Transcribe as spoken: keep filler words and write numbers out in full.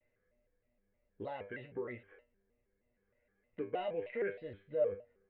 Life is brief. The Bible stresses the